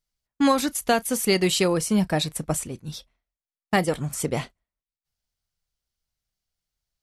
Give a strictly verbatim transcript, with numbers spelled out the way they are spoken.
Может, статься, следующая осень окажется последней. Одернул себя.